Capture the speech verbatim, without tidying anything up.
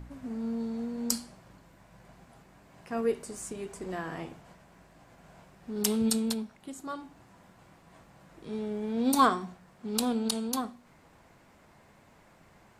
Mm. Can't wait to see you tonight. Mm. Kiss mom. Mwah. Mwah, mwah, mwah.